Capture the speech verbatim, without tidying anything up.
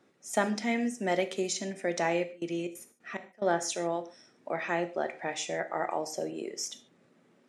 Sometimes medication for diabetes, high cholesterol, or high blood pressure are also used.